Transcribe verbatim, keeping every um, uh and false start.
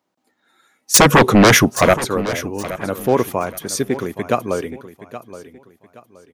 Several commercial products are available and are fortified specifically for gut loading.